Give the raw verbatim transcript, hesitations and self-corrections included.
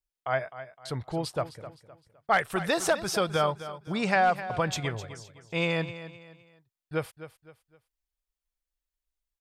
I, I some cool some stuff. Cool stuff. All right, for All right, this for episode, episode though, we have, have a bunch of giveaways, and the. the